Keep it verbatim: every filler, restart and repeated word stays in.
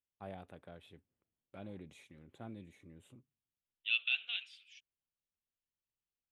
hayata karşı. Ben öyle düşünüyorum. Sen ne düşünüyorsun? Ya ben de aynısını düşünüyorum.